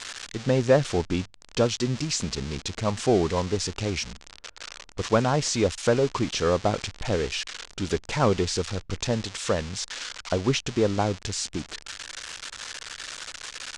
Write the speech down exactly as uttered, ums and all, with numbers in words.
It may therefore be judged indecent in me to come forward on this occasion. But when I see a fellow creature about to perish through the cowardice of her pretended friends, I wish to be allowed to speak.